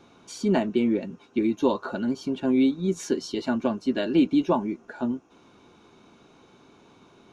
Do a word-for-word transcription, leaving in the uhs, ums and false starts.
西南边缘有一座可能形成于依次斜向撞击的泪滴状陨坑。